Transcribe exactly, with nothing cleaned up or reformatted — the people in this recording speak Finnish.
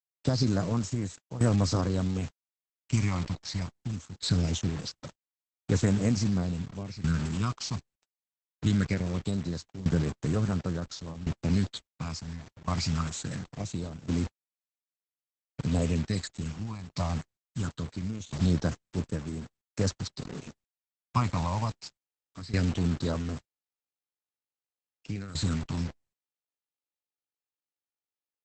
Käsillä on siis ohjelmasarjamme kirjoituksia konfutsialaisuudesta. Ja sen ensimmäinen varsinainen jakso. Viime kerralla kenties kuuntelitte johdantojaksoa, mutta nyt pääsemme varsinaiseen asiaan, eli näiden tekstien luentaan ja toki myös niitä tukeviin keskusteluihin. Paikalla ovat asiantuntijamme, Kiinan asiantuntija